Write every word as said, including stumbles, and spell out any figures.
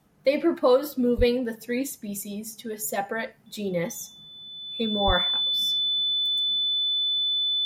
They proposed moving the three species to a separate genus, "Haemorhaus".